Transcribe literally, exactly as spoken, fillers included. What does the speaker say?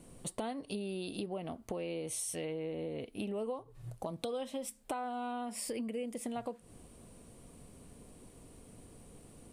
están y, y bueno, pues eh, y luego con todos estos ingredientes en la